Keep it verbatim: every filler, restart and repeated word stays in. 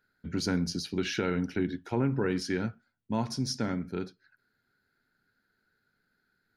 Presenters for the show included Colin Brazier, Martin Stanford,